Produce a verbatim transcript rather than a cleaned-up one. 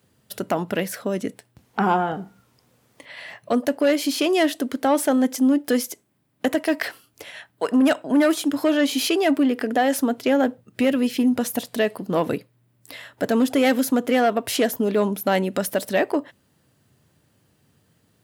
что там происходит. А. Он такое ощущение, что пытался натянуть, то есть это как... У меня, у меня очень похожие ощущения были, когда я смотрела первый фильм по Стартреку новый. Потому что я его смотрела вообще с нулем знаний по Стартреку.